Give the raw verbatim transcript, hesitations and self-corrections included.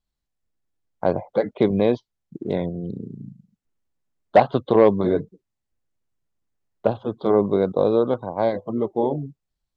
هتحتك بناس يعني تحت التراب بجد. تحت التراب بجد. عايز اقول لك على حاجه، كل كوم